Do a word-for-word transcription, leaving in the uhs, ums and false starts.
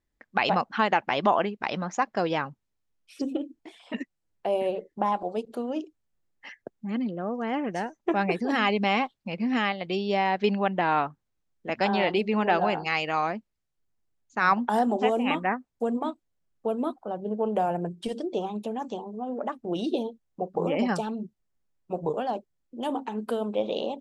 Bảy Bảy. màu thôi, đặt bảy bộ đi, bảy màu sắc cầu vồng. Ê, ba bộ váy cưới. Má này lố quá rồi đó. Qua ngày thứ hai đi má. Ngày thứ hai là đi uh, VinWonder. Là coi như là À, đi VinWonder có một VinWonder. ngày rồi. Xong, Ê mà hết quên cái mất, hàng đó. quên mất, quên mất là VinWonder là mình chưa tính tiền ăn, trong đó tiền ăn nó đắt quỷ vậy. Một bữa là Dễ một hả? trăm, một bữa là nếu mà ăn cơm rẻ rẻ